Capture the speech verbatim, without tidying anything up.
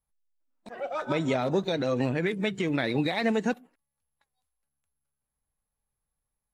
Bây giờ bước ra đường phải biết mấy chiêu này con gái nó mới thích.